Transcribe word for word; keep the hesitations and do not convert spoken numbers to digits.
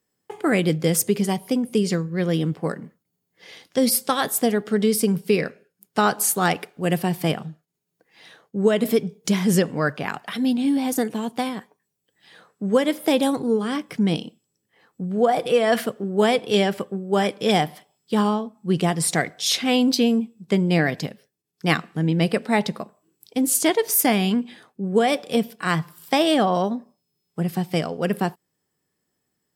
I separated this because I think these are really important. Those thoughts that are producing fear, thoughts like, what if I fail? What if it doesn't work out? I mean, who hasn't thought that? What if they don't like me? What if, what if, what if? Y'all, we got to start changing the narrative. Now, let me make it practical. Instead of saying, what if I fail? What if I fail? What if I